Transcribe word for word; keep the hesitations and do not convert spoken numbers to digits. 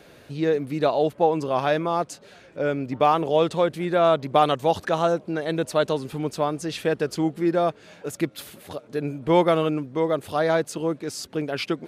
Hier im Wiederaufbau unserer Heimat. Ähm, die Bahn rollt heute wieder, die Bahn hat Wort gehalten. Ende zweitausendfünfundzwanzig fährt der Zug wieder. Es gibt den Bürgerinnen und Bürgern Freiheit zurück. Es bringt ein Stück